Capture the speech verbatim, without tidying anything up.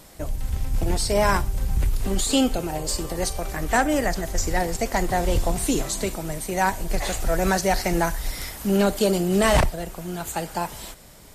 Que no sea un síntoma de desinterés por Cantabria y las necesidades de Cantabria, y confío, estoy convencida en que estos problemas de agenda no tienen nada que ver con una falta